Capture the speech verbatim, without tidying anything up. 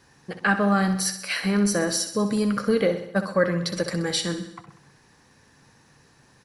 Abilene, Kansas will be included, according to the commission.